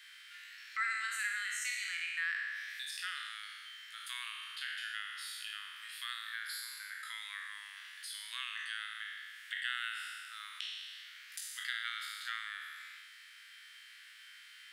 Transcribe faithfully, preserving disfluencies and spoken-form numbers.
Or was it really stimulating that? It's kind of the, the thought of protect your house, you know, we finally have something to call our own. So a lot of the guys, the guys, um, we kind of have this mentality of